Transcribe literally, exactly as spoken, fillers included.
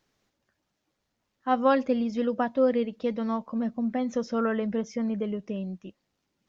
A volte gli sviluppatori richiedono come compenso solo le impressioni degli utenti.